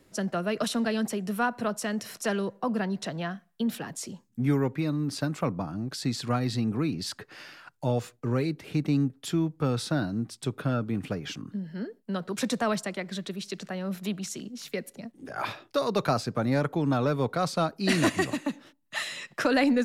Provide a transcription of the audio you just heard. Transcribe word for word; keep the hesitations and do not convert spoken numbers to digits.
procentowej osiągającej dwa procent w celu ograniczenia inflacji. European Central Bank sees rising risk of rate hitting two percent to curb inflation. Mm-hmm. No tu przeczytałaś tak, jak rzeczywiście czytają w B B C. Świetnie. To do kasy, panie Jarku, na lewo kasa i na piwo. Kolejny